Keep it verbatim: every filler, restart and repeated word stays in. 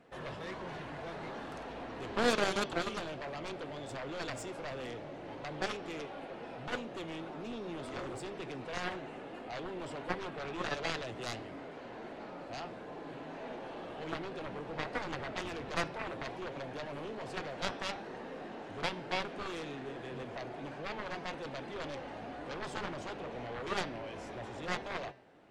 Después del otro día en el Parlamento, cuando se habló de las cifras de también que veinte niños y adolescentes que entraron a algún nosocomio por herida de bala este año. ¿Ah? Obviamente nos preocupa todo, en la campaña electoral todos los partidos planteamos lo mismo, o sea que acá está gran parte del, del, del partido, nos jugamos gran parte del partido en esto, pero no solo nosotros como gobierno, es la sociedad toda.